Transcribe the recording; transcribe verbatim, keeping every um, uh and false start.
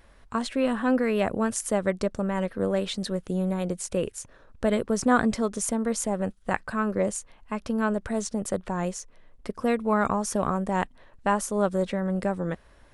Austria-Hungary at once severed diplomatic relations with the United States, but it was not until December seventh that Congress, acting on the President's advice, declared war also on that vassal of the German government.